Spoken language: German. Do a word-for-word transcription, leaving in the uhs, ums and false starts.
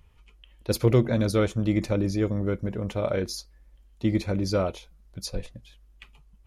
Das Produkt einer solchen Digitalisierung wird mitunter als Digitalisat bezeichnet.